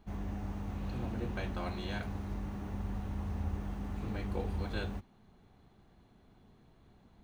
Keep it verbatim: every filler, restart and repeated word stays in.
ถ้าเราไม่ได้ไปตอนนี้คุณไมโกะเขาจะ